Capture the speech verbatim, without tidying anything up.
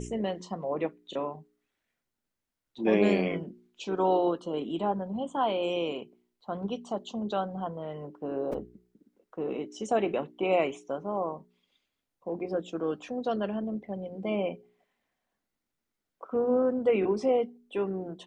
쓰면 참 어렵죠. 저는 네. 주로 제 일하는 회사에 전기차 충전하는 그, 그 시설이 몇 개가 있어서 거기서 주로 충전을 하는 편인데, 근데 요새 좀